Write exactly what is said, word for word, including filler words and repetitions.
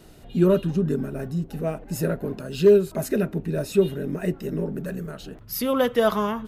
Il y aura toujours des maladies qui, va, qui seront contagieuses parce que la population vraiment est énorme dans les marchés. Sur le terrain,